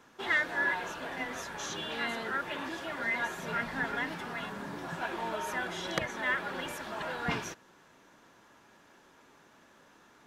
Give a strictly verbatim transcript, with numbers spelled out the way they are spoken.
We have her is because she has a broken humerus on her left wing, so she is not releasable. But